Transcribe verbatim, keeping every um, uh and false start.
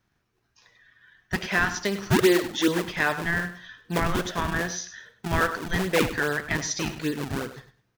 The cast included Julie Kavner, Marlo Thomas, Mark Linn-Baker, and Steve Guttenberg.